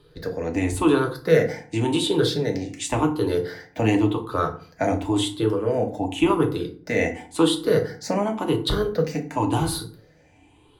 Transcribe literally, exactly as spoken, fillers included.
いうところで、そうじゃなくて、自分自身の信念に従ってね、トレードとか、あの、投資っていうものをこう、極めていって、そして、その中でちゃんと結果を出す。